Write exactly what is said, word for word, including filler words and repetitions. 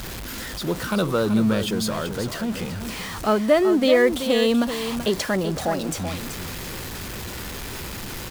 So what kind of uh, new measures are they taking? Well, then there came a turning point.